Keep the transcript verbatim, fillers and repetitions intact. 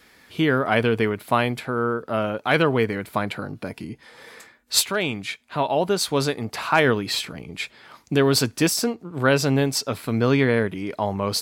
Here, either they would find her, uh, either way they would find her and Becky. Strange how all this wasn't entirely strange. There was a distant resonance of familiarity almost